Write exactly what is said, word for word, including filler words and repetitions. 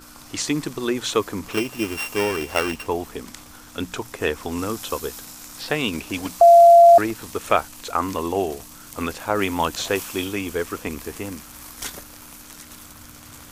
He seemed to believe so completely the story Harry told him, and took careful notes of it, saying he would brief of the facts and the law, and that Harry might safely leave everything to him.